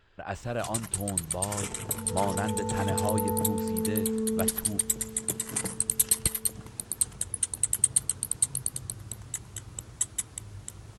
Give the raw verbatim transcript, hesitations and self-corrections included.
اثر آن تند باد مانند تنه های پوسیده و توپ